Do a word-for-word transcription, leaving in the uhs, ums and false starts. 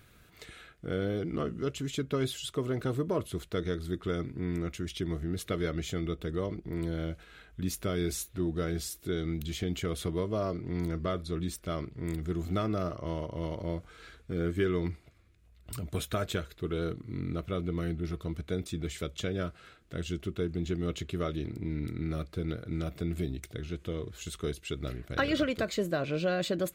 No oczywiście to jest wszystko w rękach wyborców, tak jak zwykle mm, oczywiście mówimy, stawiamy się do tego. Lista jest długa, jest dziesięcioosobowa, bardzo lista wyrównana o, o, o wielu postaciach, które naprawdę mają dużo kompetencji, doświadczenia, także tutaj będziemy oczekiwali na ten, na ten wynik, także to wszystko jest przed nami. A jeżeli tak się zdarzy, że się